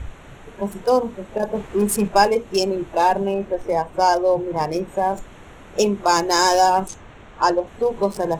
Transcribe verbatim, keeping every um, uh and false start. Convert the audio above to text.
Casi todos los platos principales tienen carne, ya sea asado, milanesas, empanadas, a los tucos, a las